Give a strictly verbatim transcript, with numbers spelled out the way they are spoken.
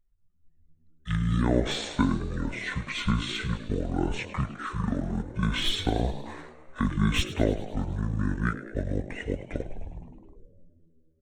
y enseigne successivement la sculpture, le dessin et l'estampe numérique pendant trente ans.